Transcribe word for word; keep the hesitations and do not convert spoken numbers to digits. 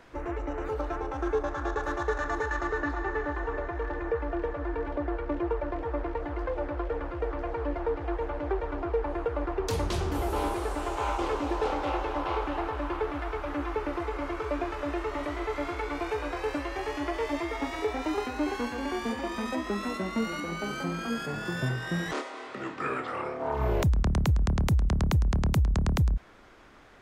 New paradigm.